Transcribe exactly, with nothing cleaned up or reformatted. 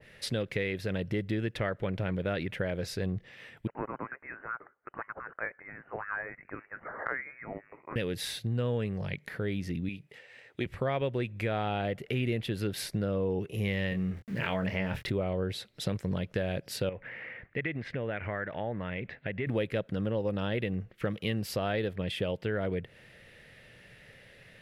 snow caves, and I did do the tarp one time without you, Travis, and it was snowing like crazy. We we probably got eight inches of snow in an hour and a half, two hours, something like that. So it didn't snow that hard all night. I did wake up in the middle of the night, and from inside of my shelter, I would